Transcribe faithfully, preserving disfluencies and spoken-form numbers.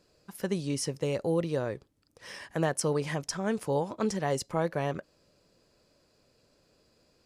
for the use of their audio. And that's all we have time for on today's program.